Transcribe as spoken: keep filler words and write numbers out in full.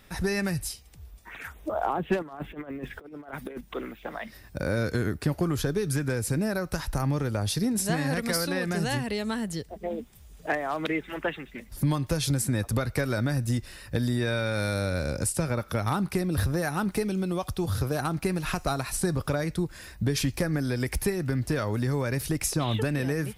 مرحبا يا مهدي. عسلامة عسلامة الناس كل، مرحبا بكل المستمعين. أه كي نقولوا شباب زاد سنة وتحت عمر العشرين سنة هكا ولا يا مهدي؟ ظاهر يا مهدي. اي عمري ثمانية عشر سنة. ثمانية عشر سنة تبارك الله. مهدي اللي استغرق عام كامل، خذا عام كامل من وقته، خذا عام كامل حتى على حساب قرايته باش يكمل الكتاب نتاعو اللي هو ريفليكسيون دان إليف